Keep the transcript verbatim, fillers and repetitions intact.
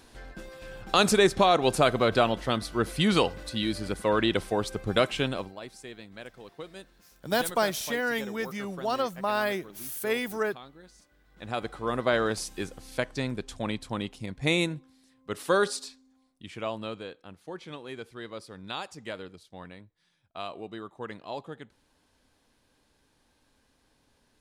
On today's pod, we'll talk about Donald Trump's refusal to use his authority to force the production of life-saving medical equipment. And that's by sharing with you one of my favorite... Congress, and how the coronavirus is affecting the twenty twenty campaign. But first, you should all know that, unfortunately, the three of us are not together this morning. Uh, we'll be recording all Crooked...